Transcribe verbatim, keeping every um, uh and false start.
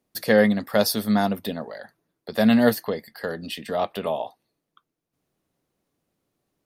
was carrying an impressive amount of dinnerware, but then an earthquake occurred and she dropped it all.